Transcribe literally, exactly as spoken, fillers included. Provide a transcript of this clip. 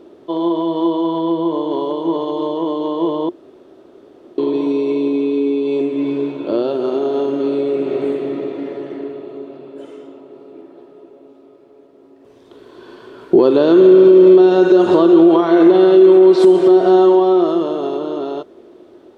ولما دخلوا على يوسف آوى